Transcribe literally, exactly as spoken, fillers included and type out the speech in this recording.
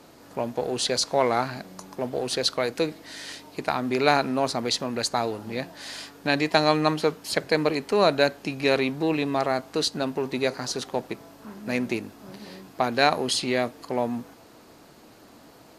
kelompok usia sekolah. Kelompok usia sekolah itu kita ambillah nol sampai sembilan belas tahun ya. Nah, di tanggal enam September itu ada tiga ribu lima ratus enam puluh tiga kasus COVID sembilan belas pada usia kelompok